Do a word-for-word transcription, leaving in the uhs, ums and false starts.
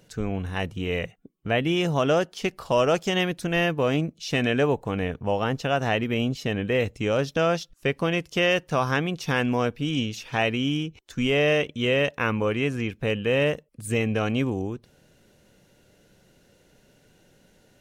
توی اون هدیه، ولی حالا چه کارا که نمیتونه با این شنله بکنه. واقعا چقدر هری به این شنله احتیاج داشت. فکر کنید که تا همین چند ماه پیش هری توی یه انباری زیر پله زندانی بود.